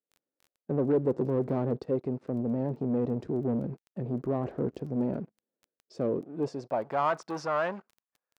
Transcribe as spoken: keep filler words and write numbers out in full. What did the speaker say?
And the rib that the Lord God had taken from the man, he made into a woman, and he brought her to the man. So this is by God's design.